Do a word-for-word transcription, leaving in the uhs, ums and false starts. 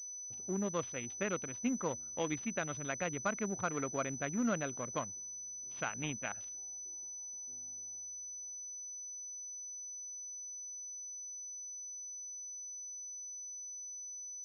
uno dos seis cero tres cinco o visítanos en la calle Parque Bujaruelo cuarenta y uno en Alcorcón. Sanitas.